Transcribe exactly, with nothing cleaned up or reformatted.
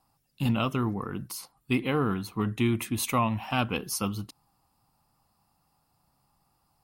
In other words, the errors were due to strong habit substitution.